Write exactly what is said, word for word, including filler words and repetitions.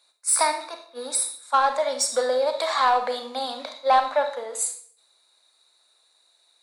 Xanthippus' father is believed to have been named Lamprophis.